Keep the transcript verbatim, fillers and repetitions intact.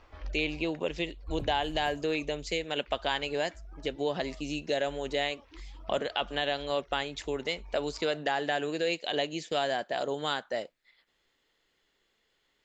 तेल के ऊपर फिर वो दाल डाल दो एकदम से, मतलब पकाने के बाद जब वो हल्की सी गर्म हो जाए और अपना रंग और पानी छोड़ दें, तब उसके बाद दाल डालोगे तो एक अलग ही स्वाद आता है, अरोमा आता है।